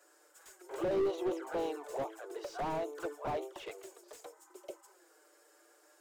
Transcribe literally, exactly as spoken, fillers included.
Players with plain water beside the white chickens.